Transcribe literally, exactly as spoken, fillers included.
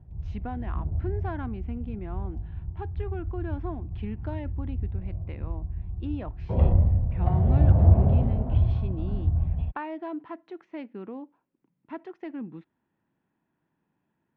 집안에 아픈 사람이 생기면 팥죽을 끓여서 길가에 뿌리기도 했대요. 이 역시 병을 옮기는 귀신이 빨간 팥죽색으로 팥죽색을 무